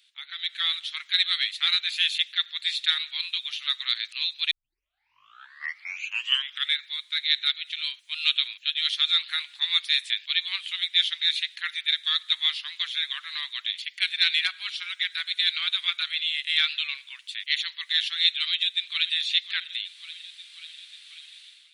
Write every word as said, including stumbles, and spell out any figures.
আগামীকাল সরকারিভাবে সারা দেশে শিক্ষা প্রতিষ্ঠান বন্ধ ঘোষণা করা হয়েছে। নৌপরি শাহজাহান খানের পদত্যাগের দাবি ছিল অন্যতম, যদিও শাহজাহান খান ক্ষমা চেয়েছেন। পরিবহন শ্রমিকদের সঙ্গে শিক্ষার্থীদের কয়েক দফা সংঘর্ষের ঘটনাও ঘটে। শিক্ষার্থীরা নিরাপদ সড়কের দাবিতে নয় দফা দাবি নিয়ে এই আন্দোলন করছে। এ সম্পর্কে শহীদ রমিজউদ্দিন কলেজের শিক্ষার্থী